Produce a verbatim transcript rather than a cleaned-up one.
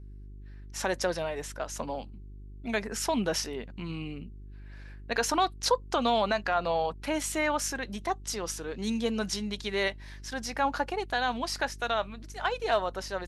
されちゃうじゃないですか。その、なんか損だし、うん。なんかそのちょっとの、なんかあの、訂正をする、リタッチをする人間の人力で、それ時間をかけれたら、もしかしたら、別にアイディアは私は別